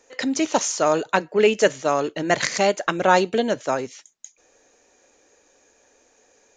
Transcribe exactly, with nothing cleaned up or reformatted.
cymdeithasol a gwleidyddol y merched am rai blynyddoedd.